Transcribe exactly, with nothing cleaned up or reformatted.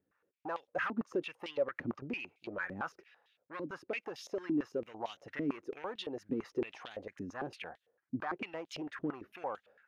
Now, how could such a thing ever come to be, you might ask? Well, despite the silliness of the law today, its origin is based in a tragic disaster. Back in nineteen twenty-four,